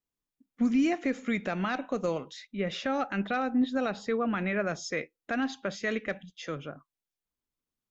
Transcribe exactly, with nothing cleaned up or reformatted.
Podia fer fruit amarg o dolç, i això entrava dins de la seua manera de ser, tan especial i capritxosa.